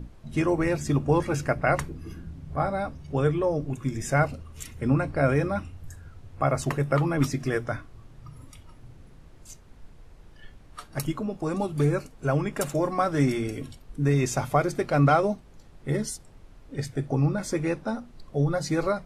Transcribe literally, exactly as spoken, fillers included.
quiero ver si lo puedo rescatar para poderlo utilizar en una cadena para sujetar una bicicleta. Aquí, como podemos ver, la única forma de, de zafar este candado es este, con una cegueta o una sierra